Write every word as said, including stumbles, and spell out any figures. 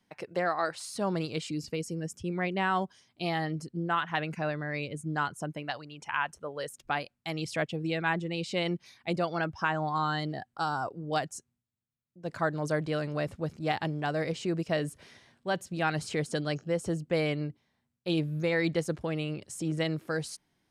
There are so many issues facing this team right now, and not having Kyler Murray is not something that we need to add to the list by any stretch of the imagination. I don't want to pile on uh, what the Cardinals are dealing with with yet another issue, because let's be honest, Kirsten, like this has been a very disappointing season for